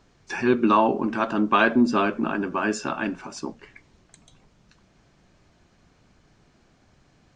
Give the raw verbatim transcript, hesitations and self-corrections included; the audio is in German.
Hellblau und hat an beiden Seiten eine weiße Einfassung.